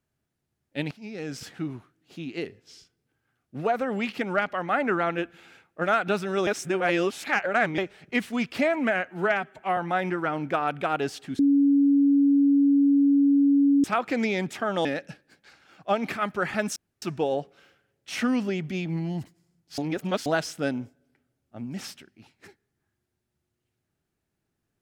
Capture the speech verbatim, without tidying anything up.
And he is who he is. Whether we can wrap our mind around it or not doesn't really matter. If we can wrap our mind around God, God is too. How can the internal, incomprehensible, truly be much less than a mystery?